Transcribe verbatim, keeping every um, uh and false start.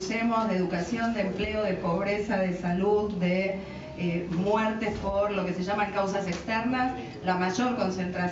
de educación, de empleo, de pobreza, de salud, de eh, muertes por lo que se llaman causas externas, la mayor concentración